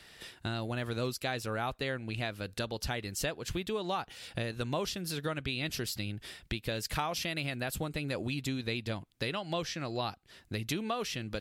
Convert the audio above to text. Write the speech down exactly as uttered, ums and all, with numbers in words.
uh, whenever those guys are out there and we have a double tight end set, which we do a lot. Uh, the motions are going to be interesting because Kyle Shanahan, that's one thing that we do, they don't. They don't motion a lot. They do motion, but